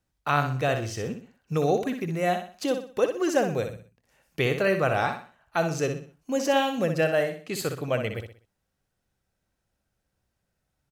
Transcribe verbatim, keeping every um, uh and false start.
आं गारिजों न'आव फैफिन्नाया जोबोद मोजांमोन। बे ड्राइभारआ आंजों मोजां मोनजानाय किशोर कुमारनिमोन।